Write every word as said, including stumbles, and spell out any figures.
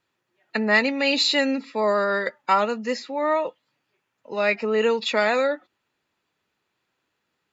an animation for Out of This World, like a little trailer.